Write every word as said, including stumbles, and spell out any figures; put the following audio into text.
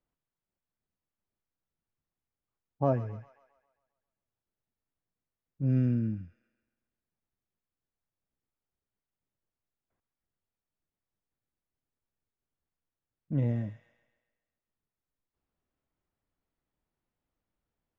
はい。うん。ね